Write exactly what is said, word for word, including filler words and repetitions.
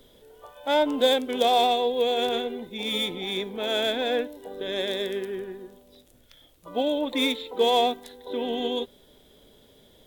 an den blauen Himmelszelt, wo dich Gott zu